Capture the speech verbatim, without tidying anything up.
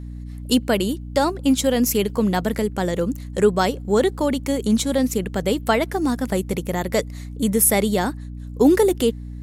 இப்படி term insurance எடுக்கும் நபர்கள் பலரும் ரூபாய் ஒரு கோடிக்கு இன்சூரன்ஸ் எடுப்பதை வழக்கமாக வைத்திருக்கிறார்கள். இது சரியா? உங்களுக்கு